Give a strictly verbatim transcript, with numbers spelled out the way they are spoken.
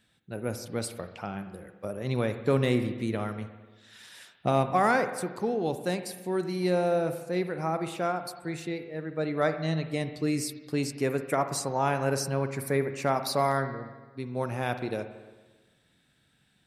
the rest, the rest of our time there. But anyway, go Navy, beat Army. Um, all right, so cool. Well, thanks for the uh, favorite hobby shops. Appreciate everybody writing in. Again, please, please give us, drop us a line. Let us know what your favorite shops are, and we'll be more than happy to